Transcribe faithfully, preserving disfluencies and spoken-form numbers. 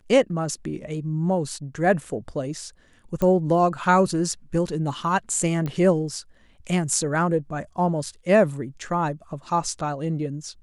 It must be a most dreadful place, with old log houses built in the hot sand hills and surrounded by almost every tribe of hostile Indians.